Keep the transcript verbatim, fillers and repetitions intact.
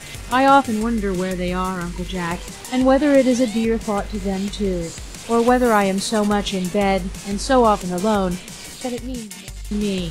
I often wonder where they are, Uncle Jack, and whether it is a dear thought to them too, or whether I am so much in bed and so often alone that it means more to me